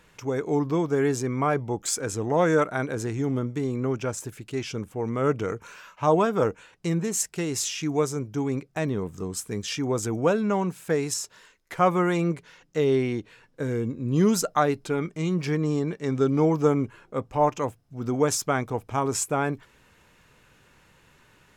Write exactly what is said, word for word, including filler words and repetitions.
Where, although there is in my books as a lawyer and as a human being no justification for murder, however, in this case, she wasn't doing any of those things. She was a well-known face covering a, a news item in Jenin in the northern uh, part of the West Bank of Palestine.